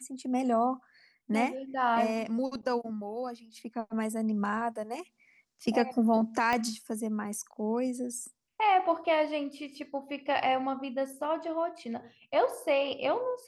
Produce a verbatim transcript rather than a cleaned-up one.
sentir melhor, né? É verdade. É, muda o humor, a gente fica mais animada, né? Fica é. com vontade de fazer mais coisas. É, porque a gente, tipo, fica... É uma vida só de rotina. Eu sei, eu não